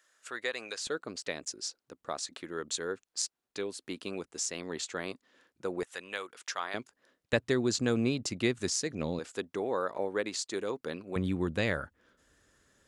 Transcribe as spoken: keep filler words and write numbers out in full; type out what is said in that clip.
Forgetting the circumstances, the prosecutor observed, still speaking with the same restraint, though with a note of triumph, that there was no need to give the signal if the door already stood open when you were there.